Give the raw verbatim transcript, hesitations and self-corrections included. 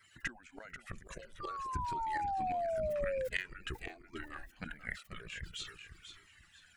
Victor was right for the cold lasted till the end of the month and put an end to all their hunting expeditions.